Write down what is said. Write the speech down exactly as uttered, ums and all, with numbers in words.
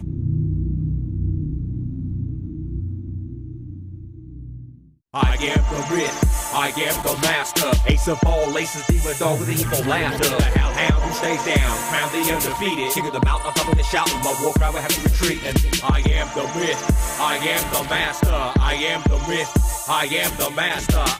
I am the rich, I am the master. Ace of all aces, demon dog with evil laughter. The hellhound who stays down, crown the undefeated. King of the mountain, I'm up and shouting, my war cry will have to retreat. And I am the rich, I am the master. I am the rich, I am the master.